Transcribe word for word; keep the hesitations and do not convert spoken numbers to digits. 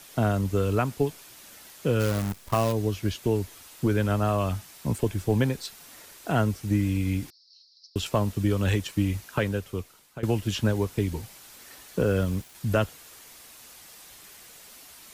and uh, Lamport. Um, power was restored within an hour and forty-four minutes, and the was found to be on a H V high network, high voltage network cable. Um, that